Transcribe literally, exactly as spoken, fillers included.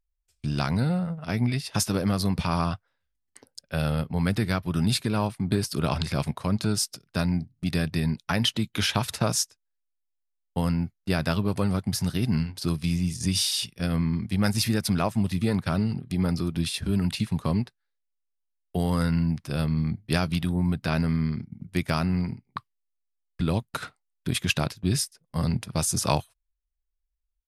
lange eigentlich, hast aber immer so ein paar äh, Momente gehabt, wo du nicht gelaufen bist oder auch nicht laufen konntest, dann wieder den Einstieg geschafft hast. Und ja, darüber wollen wir heute ein bisschen reden, so wie sich, ähm, wie man sich wieder zum Laufen motivieren kann, wie man so durch Höhen und Tiefen kommt und ähm, ja, wie du mit deinem veganen Blog durchgestartet bist und was es auch